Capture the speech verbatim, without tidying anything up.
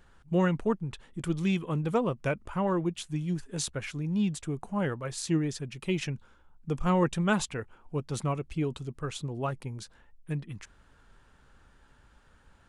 More important, it would leave undeveloped that power which the youth especially needs to acquire by serious education, the power to master what does not appeal to the personal likings and interests.